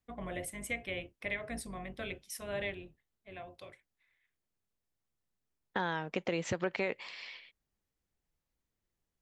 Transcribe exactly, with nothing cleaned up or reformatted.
como la esencia que creo que en su momento le quiso dar el, el autor. Ah, qué triste, porque